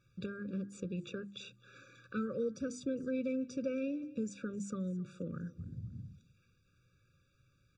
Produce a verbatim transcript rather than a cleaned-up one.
at City Church. Our Old Testament reading today is from Psalm four.